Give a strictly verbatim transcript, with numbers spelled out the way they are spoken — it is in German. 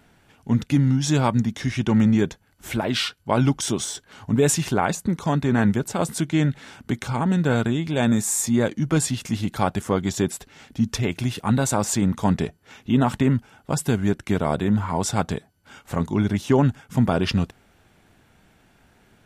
Und Gemüse haben die Küche dominiert. Fleisch war Luxus. Und wer es sich leisten konnte, in ein Wirtshaus zu gehen, bekam in der Regel eine sehr übersichtliche Karte vorgesetzt, die täglich anders aussehen konnte, je nachdem, was der Wirt gerade im Haus hatte. Frank Ulrich John vom Bayerischen Hotel.